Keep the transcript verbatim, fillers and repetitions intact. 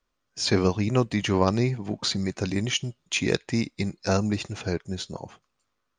Severino di Giovanni wuchs im italienischen Chieti in ärmlichen Verhältnissen auf.